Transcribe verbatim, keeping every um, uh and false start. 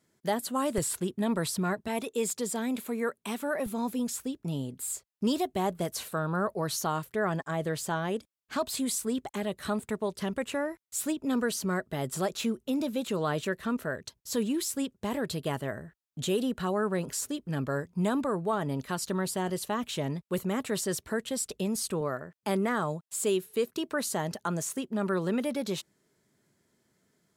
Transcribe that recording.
That's why the Sleep Number Smart Bed is designed for your ever-evolving sleep needs. Need a bed that's firmer or softer on either side? Helps you sleep at a comfortable temperature? Sleep Number Smart Beds let you individualize your comfort, so you sleep better together. J D Power ranks Sleep Number number one in customer satisfaction with mattresses purchased in-store. And now, save fifty percent on the Sleep Number Limited Edition.